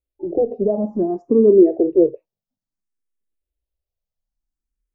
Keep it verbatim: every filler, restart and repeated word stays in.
Guk irabazia gastronomia kontuetan.